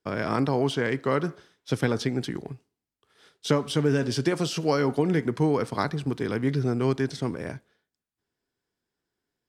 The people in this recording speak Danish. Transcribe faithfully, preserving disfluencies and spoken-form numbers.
og af andre årsager ikke gør det, så falder tingene til jorden. Så, så, hvad hedder det? Så derfor tror jeg jo grundlæggende på, at forretningsmodeller i virkeligheden er noget af det, som er